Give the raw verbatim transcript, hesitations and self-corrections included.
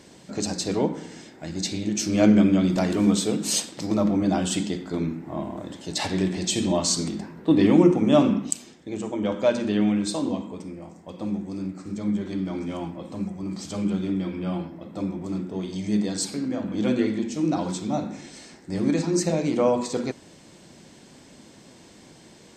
그 자체로 아, 이게 제일 중요한 명령이다 이런 것을 누구나 보면 알 수 있게끔 어, 이렇게 자리를 배치해 놓았습니다. 또 내용을 보면 이게 조금 몇 가지 내용을 써 놓았거든요. 어떤 부분은 긍정적인 명령, 어떤 부분은 부정적인 명령, 어떤 부분은 또 이유에 대한 설명 뭐 이런 얘기들이 쭉 나오지만 내용들이 상세하게 이렇게 저렇게